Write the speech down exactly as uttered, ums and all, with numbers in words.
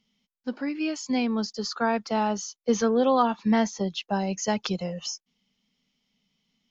The previous name was described as "is a little off-message by executives".